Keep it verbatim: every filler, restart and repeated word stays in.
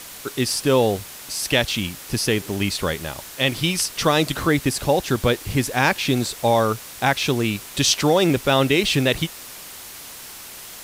is still sketchy, to say the least, right now. And he's trying to create this culture, but his actions are actually destroying the foundation that he